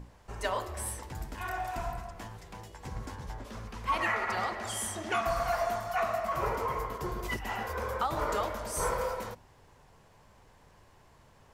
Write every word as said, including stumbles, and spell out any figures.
Dogs. Pedigree dogs. Old dogs.